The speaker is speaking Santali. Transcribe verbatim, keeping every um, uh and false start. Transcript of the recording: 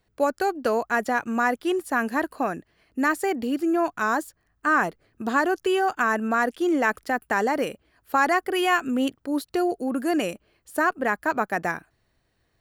ᱯᱚᱛᱚᱵ ᱫᱚ ᱟᱡᱟᱜ ᱢᱟᱨᱠᱤᱱ ᱥᱟᱸᱜᱷᱟᱨ ᱠᱷᱚᱱ ᱱᱟᱥᱮ ᱰᱷᱤᱨᱧᱚᱜ ᱟᱸᱥ ᱟᱨ ᱵᱷᱟᱨᱚᱛᱤᱭᱚ ᱟᱨ ᱢᱟᱨᱠᱤᱱ ᱞᱟᱠᱪᱟᱨ ᱛᱟᱞᱟᱨᱮ ᱯᱷᱟᱨᱟᱠ ᱨᱮᱭᱟᱜ ᱢᱤᱫ ᱯᱩᱥᱴᱟᱹᱣ ᱩᱨᱜᱟᱹᱱ ᱮ ᱥᱟᱵ ᱨᱟᱠᱟᱵ ᱟᱠᱟᱫᱟ ᱾